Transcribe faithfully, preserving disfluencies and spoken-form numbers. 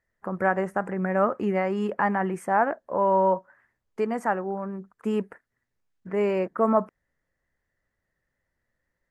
comprar esta primero y de ahí analizar? ¿O tienes algún tip de cómo